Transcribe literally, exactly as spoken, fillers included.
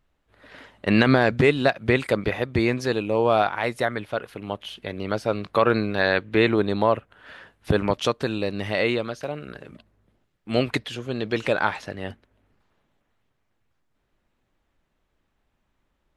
انما بيل لا، بيل كان بيحب ينزل اللي هو عايز يعمل فرق في الماتش. يعني مثلا قارن آه، بيل ونيمار في الماتشات النهائية مثلا، ممكن تشوف ان بيل كان احسن يعني.